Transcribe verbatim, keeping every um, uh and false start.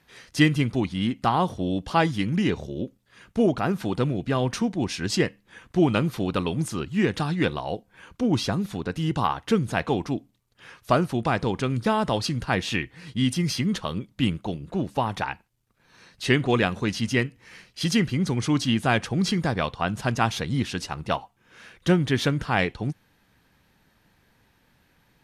坚定不移打虎拍赢猎狐，不敢腐的目标初步实现，不能腐的笼子越扎越牢，不想腐的堤坝正在构筑。反腐败斗争压倒性态势已经形成并巩固发展。全国两会期间，习近平总书记在重庆代表团参加审议时强调，政治生态同